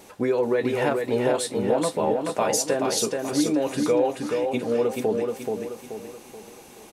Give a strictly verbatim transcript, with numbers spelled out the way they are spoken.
We already we have already lost have one of our bystanders, so three more to go in order for the